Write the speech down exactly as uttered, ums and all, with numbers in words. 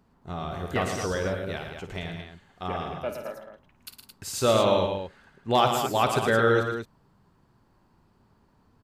Uh, Hirokazu yes. Koreeda, yeah, yeah, Japan. Um, yeah, that's correct. So lots, lots, lots of errors.